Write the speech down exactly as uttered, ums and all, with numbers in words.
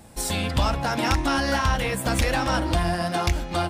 Sì, portami a ballare stasera Marlena.